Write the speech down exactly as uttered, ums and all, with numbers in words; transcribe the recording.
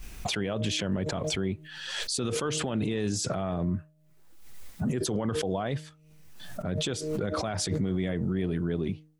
three. I'll just share my top three. So the first one is um, It's a Wonderful Life. Uh, just a classic movie. I really, really